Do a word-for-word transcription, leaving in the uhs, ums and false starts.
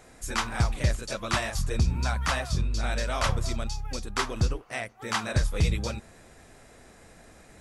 Outcast that's everlasting, not clashing, not at all. But see, my went to do a little acting. Now that's for anyone.